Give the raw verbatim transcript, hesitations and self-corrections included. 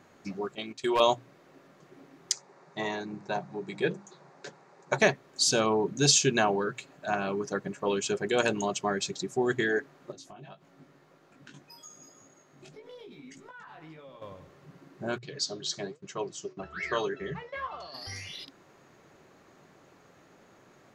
working too well, and that will be good. Okay, so this should now work uh, with our controller. So if I go ahead and launch Mario sixty-four here, let's find out. Okay, so I'm just going to control this with my controller here.